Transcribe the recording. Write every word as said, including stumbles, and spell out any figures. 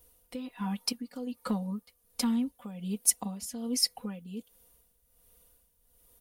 They are typically called time credits or service credit.